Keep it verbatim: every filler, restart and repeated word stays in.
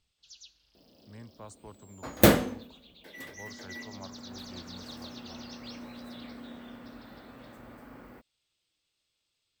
Мен паспортумду борсайком аркылуу берүүнү сурап турам.